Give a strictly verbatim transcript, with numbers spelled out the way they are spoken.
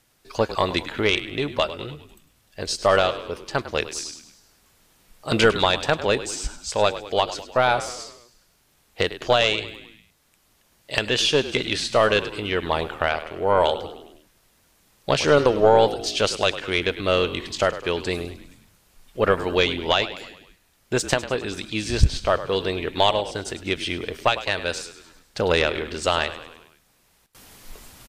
click on the Create New button and start out with Templates. Under My Templates, select Blocks of Grass, hit play, and this should get you started in your Minecraft world. Once you're in the world, it's just like creative mode. You can start building whatever way you like. This template is the easiest to start building your model since it gives you a flat canvas to lay out your design.